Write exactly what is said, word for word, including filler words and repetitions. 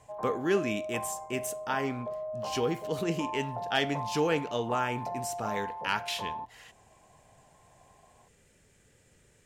But really, it's it's I'm joyfully in, I'm enjoying aligned, inspired action.